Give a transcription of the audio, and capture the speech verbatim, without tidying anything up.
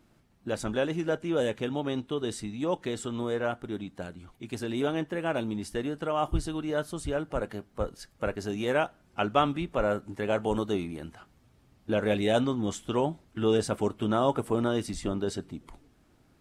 La Asamblea Legislativa de aquel momento decidió que eso no era prioritario y que se le iban a entregar al Ministerio de Trabajo y Seguridad Social para que, para que se diera al Bambi para entregar bonos de vivienda. La realidad nos mostró lo desafortunado que fue una decisión de ese tipo.